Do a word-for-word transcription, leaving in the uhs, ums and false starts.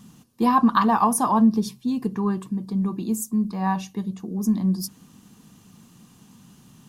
Wir haben alle außerordentlich viel Geduld mit den Lobbyisten der Spirituosenindustrie.